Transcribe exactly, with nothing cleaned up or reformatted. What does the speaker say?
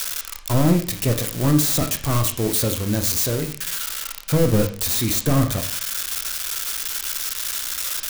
I to get at once such passports as were necessary, Herbert to see Startop.